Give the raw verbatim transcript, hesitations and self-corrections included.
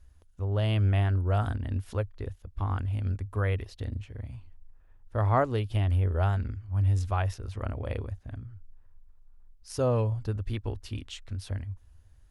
The lame man run inflicteth upon him the greatest injury, for hardly can he run when his vices run away with him. So did the people teach concerning